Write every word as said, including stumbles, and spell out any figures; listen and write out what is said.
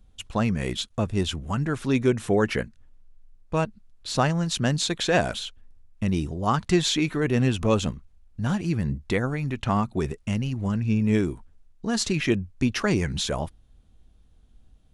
playmates of his wonderfully good fortune. But silence meant success, and he locked his secret in his bosom, not even daring to talk with anyone he knew, lest he should betray himself